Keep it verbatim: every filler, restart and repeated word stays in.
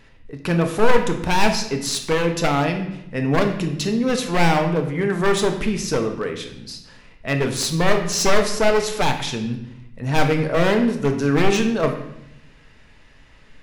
It can afford to pass its spare time in one continuous round of universal peace celebrations and of smug self-satisfaction in having earned the derision of